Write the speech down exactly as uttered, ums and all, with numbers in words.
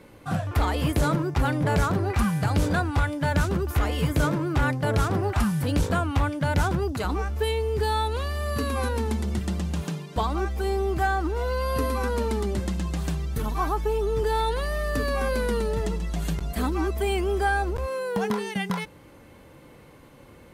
Kaisam thunderam, downam mandaram, sizeam matteram, thinkam mandaram, jumpingam, pumpingam, throbbingam, thumpingam.